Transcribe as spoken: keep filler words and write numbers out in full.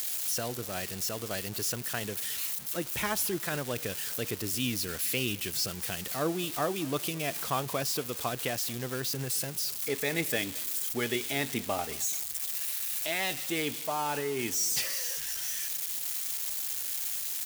cell divide and cell divide into some kind of, like, pass through kind of like a like a disease or a phage of some kind. Are we are we looking at conquest of the podcast universe in this sense? If anything, we're the antibodies. Antibodies.